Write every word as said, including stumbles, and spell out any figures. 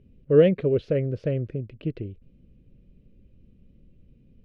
Varenka was saying the same thing to Kitty.